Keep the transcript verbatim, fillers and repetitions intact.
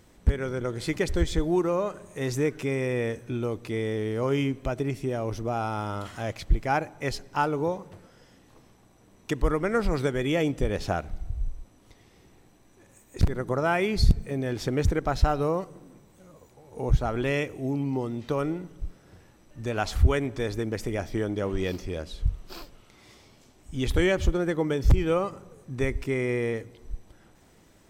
Pero de lo que sí que estoy seguro es de que lo que hoy Patricia os va a explicar es algo que por lo menos os debería interesar. Si recordáis, en el semestre pasado os hablé un montón de las fuentes de investigación de audiencias. Y estoy absolutamente convencido de que